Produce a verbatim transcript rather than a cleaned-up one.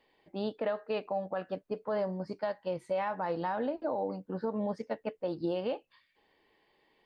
Y creo que con cualquier tipo de música que sea bailable o incluso música que te llegue,